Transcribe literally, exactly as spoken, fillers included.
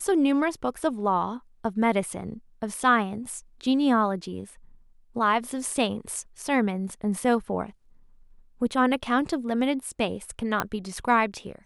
also numerous books of law, of medicine, of science, genealogies, lives of saints, sermons, and so forth, which on account of limited space cannot be described here.